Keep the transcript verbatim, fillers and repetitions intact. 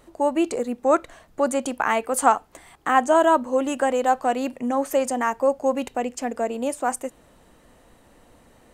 Covid report positive आएको छ। आज र भोलि गरेर करिब नौ सय जनाको कोभिड परीक्षण गरिने स्वास्थ्य